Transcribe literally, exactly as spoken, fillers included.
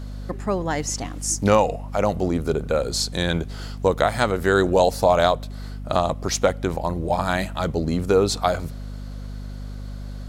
a pro-life stance? No, I don't believe that it does. And look, I have a very well thought out uh, perspective on why I believe those. I have